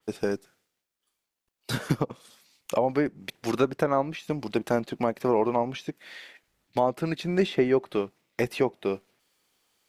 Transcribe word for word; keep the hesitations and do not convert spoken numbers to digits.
Evet, evet. Ama böyle, burada bir tane almıştım. Burada bir tane Türk marketi var. Oradan almıştık. Mantının içinde şey yoktu. Et yoktu.